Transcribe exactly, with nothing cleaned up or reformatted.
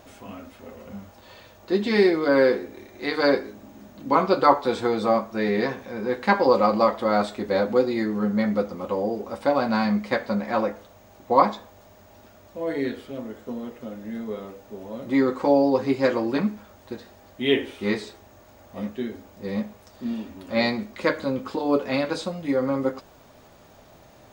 fine fellow. Did you uh, ever, one of the doctors who was up there, uh, a couple that I'd like to ask you about, whether you remembered them at all, a fellow named Captain Alec White? Oh yes, I recall it, I knew Alec White. Do you recall he had a limp? Did Yes. Yes. I do. Yeah. Mm-hmm. And Captain Claude Anderson, do you remember?